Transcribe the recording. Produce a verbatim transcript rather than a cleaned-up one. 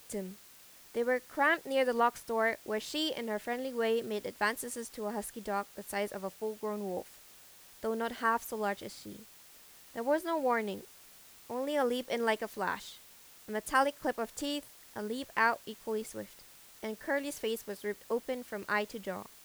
him. They were cramped near the locked door, where she, in her friendly way, made advances to a husky dog the size of a full-grown wolf, though not half so large as she. There was no warning, only a leap in like a flash, a metallic clip of teeth, a leap out equally swift, and Curly's face was ripped open from eye to jaw.